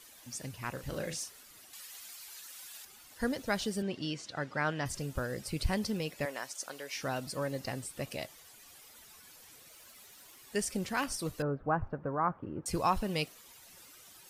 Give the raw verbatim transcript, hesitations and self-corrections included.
and caterpillars. Hermit thrushes in the east are ground-nesting birds who tend to make their nests under shrubs or in a dense thicket. This contrasts with those west of the Rockies, who often make